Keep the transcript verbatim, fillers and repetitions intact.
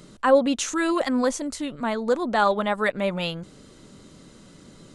I will be true and listen to my little bell whenever it may ring.